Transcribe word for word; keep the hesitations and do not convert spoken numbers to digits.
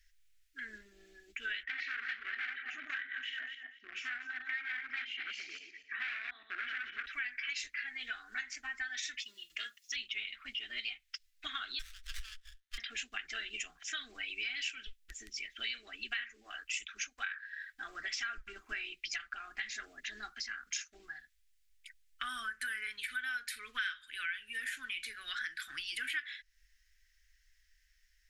嗯，对，但是回到图书馆，就是你像那大家都在学习，然后有的时候你就突然开始看那种乱七八糟的视频，你就自己觉会觉得有点不好意思。图书馆就有一种氛围约束着自己，所以我一般如果去图书馆，呃，我的效率会比较高，但是我真的不想出门。哦，对对，你说到图书馆有人约束你，这个我很同意，就是